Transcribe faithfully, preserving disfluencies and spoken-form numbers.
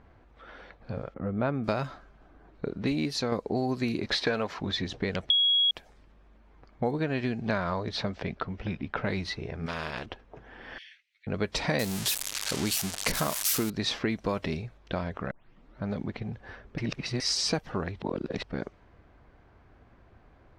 Uh, remember that these are all the external forces being applied. What we're going to do now is something completely crazy and mad. We're going to pretend that we can cut through this free body diagram and that we can basically separate it a little bit.